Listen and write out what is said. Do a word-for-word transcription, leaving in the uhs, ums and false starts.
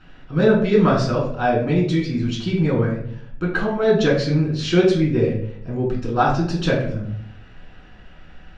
I may not be in myself, I have many duties which keep me away, but Comrade Jackson is sure to be there, and will be delighted to chat with him.